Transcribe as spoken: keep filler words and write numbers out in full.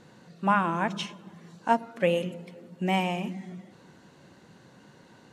March, April, May,